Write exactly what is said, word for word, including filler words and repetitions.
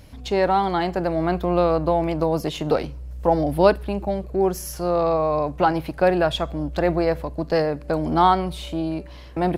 ce era înainte de momentul două mii douăzeci și doi. Promovări prin concurs, planificările așa cum trebuie făcute pe un an și membrii